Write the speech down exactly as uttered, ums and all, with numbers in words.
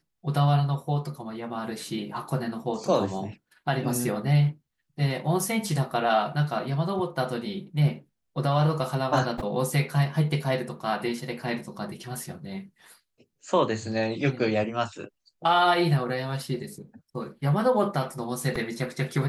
小田原の方とかも山あるし、箱根の方とかもそうですね。ありますようん。ね。で、温泉地だから、なんか山登った後にね、小田原とか神奈川あ、だと温泉かい入って帰るとか、電車で帰るとかできますよね。そうですね。よくね。やります。ああ、いいな、羨ましいです。そう、山登った後の温泉ってめちゃくちゃ気持